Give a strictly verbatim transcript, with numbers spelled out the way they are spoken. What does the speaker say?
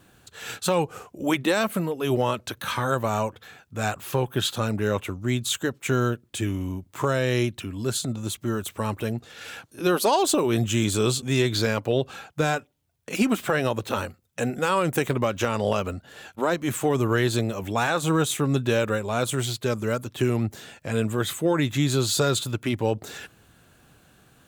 So we definitely want to carve out that focus time, Daryl, to read Scripture, to pray, to listen to the Spirit's prompting. There's also in Jesus the example that he was praying all the time. And now I'm thinking about John eleven, right before the raising of Lazarus from the dead, right? Lazarus is dead, they're at the tomb. And in verse forty, Jesus says to the people,